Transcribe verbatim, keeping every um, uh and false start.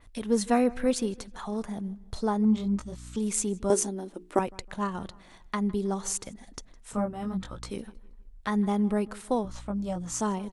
It was very pretty to behold him plunge into the fleecy bosom of a bright cloud, and be lost in it for a moment or two, and then break forth from the other side.